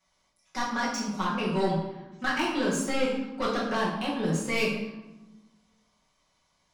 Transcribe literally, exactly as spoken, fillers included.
Các mã chứng khoán này gồm mã ép lờ xê của tập đoàn ép lờ xê,